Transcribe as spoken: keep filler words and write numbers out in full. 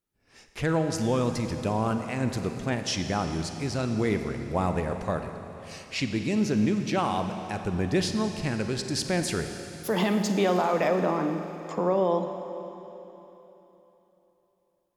Carol's loyalty to Dawn and to the plant she values is unwavering while they are parted. She begins a new job at the medicinal cannabis dispensary. For him to be allowed out on parole